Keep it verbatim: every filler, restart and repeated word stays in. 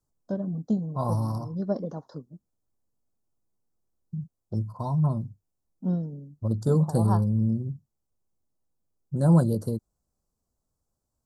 Tôi đang muốn tìm một cuốn nào Ờ, như vậy để đọc thử. thì khó hơn. Ừ, Hồi cũng trước thì khó hả? nếu mà vậy thì